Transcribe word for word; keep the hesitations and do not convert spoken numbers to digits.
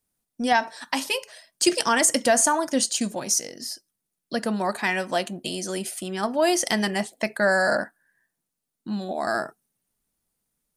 Yeah, I think, to be honest, it does sound like there's two voices. Like a more kind of like nasally female voice and then a thicker, more